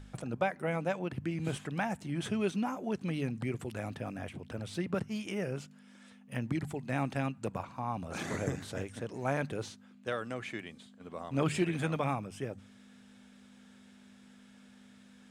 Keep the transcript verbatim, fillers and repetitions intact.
In the background, that would be Mister Matthews, who is not with me in beautiful downtown Nashville, Tennessee, but he is in beautiful downtown the Bahamas, for heaven's sakes, Atlantis. There are no shootings in the Bahamas. No shootings in the Bahamas, yeah.